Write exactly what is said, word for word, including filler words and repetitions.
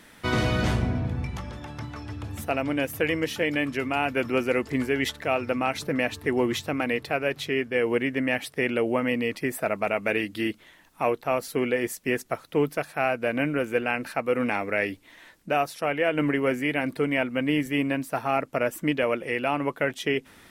سلامونه ستړي مشئ. نن جمعه د دوه زره پنځه ویشت کال د مارچ د میاشتې اووه ویشتمه نیټه ده چې د وري د میاشتې له اوومې نیټې سره برابرېږي او تاسو له اس بي اس پښتو څخه د نن ورځې لاند خبرونه اورئ. د استرالیا لومړي وزیر انټونی البنيزي نن سهار په رسمي ډول اعلان وکړ چې